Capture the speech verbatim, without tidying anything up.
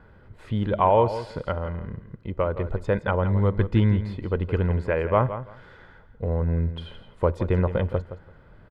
viel aus, ähm, über den Patienten aber nur bedingt über die Gerinnung selber. Und wollt ihr dem noch etwas